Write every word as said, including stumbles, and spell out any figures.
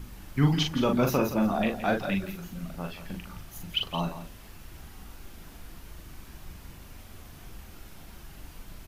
Jugendspieler besser als meine Alteingesessenen, Alter. Ich könnte kotzen, strahlen.